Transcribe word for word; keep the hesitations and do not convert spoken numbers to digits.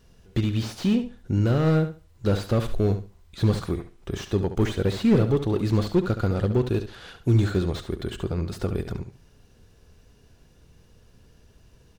перевести на доставку из Москвы. То есть, чтобы Почта России работала из Москвы, как она работает у них из Москвы. То есть, куда она доставляет там